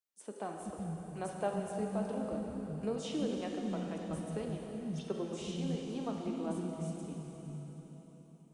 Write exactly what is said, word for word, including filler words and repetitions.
Сатанцев, наставница и подруга, научила меня, как порхать по сцене, чтобы мужчины не могли глаз отвести.